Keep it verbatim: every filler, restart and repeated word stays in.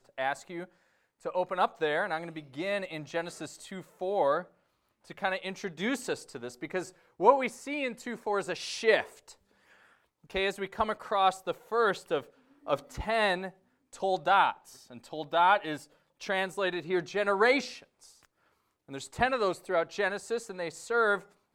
ask you to open up there, and I'm going to begin in Genesis two four to kind of introduce us to this, because what we see in two four is a shift. Okay, as we come across the first of, of ten toldats, and toldat is translated here generations. And there's ten of those throughout Genesis, and they serve